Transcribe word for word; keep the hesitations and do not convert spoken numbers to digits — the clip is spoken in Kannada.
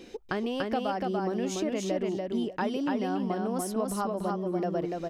ಅನೇಕವಾಗಿ ಮನುಷ್ಯರೆಲ್ಲರೂ ಈ ಅಳಿಲಿನ ಮನೋಸ್ವಭಾವವನ್ನುಳ್ಳವರೇ.